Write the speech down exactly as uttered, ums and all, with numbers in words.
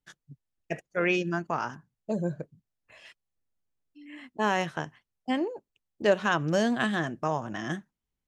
แคตตากรีมากกว่าได้ค่ะงั้นเดี๋ยวถามเรื่องอาหารต่อนะ